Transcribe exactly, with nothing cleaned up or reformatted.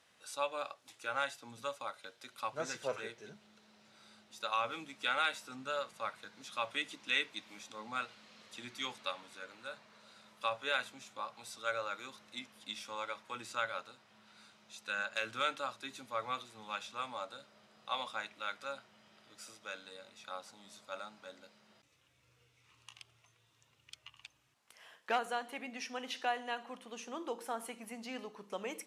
Sabah dükkanı açtığımızda fark ettik. Kapıyı Nasıl da fark kilitleyip... ettin? İşte abim dükkanı açtığında fark etmiş. Kapıyı kilitleyip gitmiş. Normal kilit yok tam üzerinde. Kapıyı açmış, bakmış sigaralar yok. İlk iş olarak polisi aradı. İşte eldiven taktığı için parmak izine ulaşılamadı. Ama kayıtlarda hırsız belli yani. Şahsın yüzü falan belli. Gaziantep'in düşman işgalinden kurtuluşunun doksan sekizinci yılı kutlama etkinliği